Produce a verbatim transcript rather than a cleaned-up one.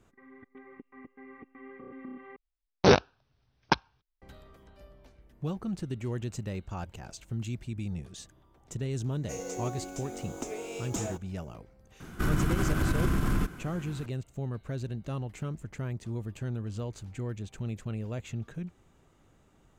Welcome to the Georgia Today podcast from G P B News. Today is Monday, August fourteenth. I'm Peter Biello. On today's episode, charges against former President Donald Trump for trying to overturn the results of Georgia's twenty twenty election could